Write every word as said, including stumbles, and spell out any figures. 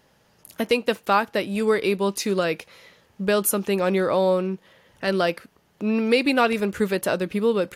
I think the fact that you were able to like build something on your own and like maybe not even prove it to other people, but